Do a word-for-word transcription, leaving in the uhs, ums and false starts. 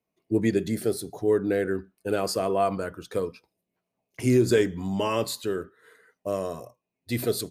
will be the defensive coordinator and outside linebackers coach. He is a monster uh, defensive